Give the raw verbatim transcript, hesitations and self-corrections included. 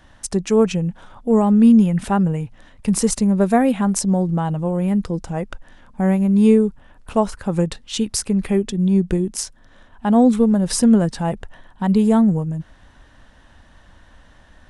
a Georgian or Armenian family consisting of a very handsome old man of Oriental type, wearing a new, cloth-covered sheepskin coat and new boots, an old woman of similar type, and a young woman.